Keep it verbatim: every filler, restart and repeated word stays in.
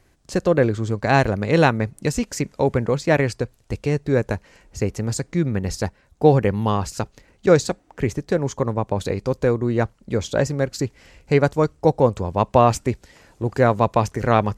se todellisuus, jonka äärellä me elämme, ja siksi Open Doors-järjestö tekee työtä seitsemässäkymmenessä kohdemaassa, joissa kristittyjen uskonnonvapaus ei toteudu ja jossa esimerkiksi he eivät voi kokoontua vapaasti, lukea vapaasti raamattua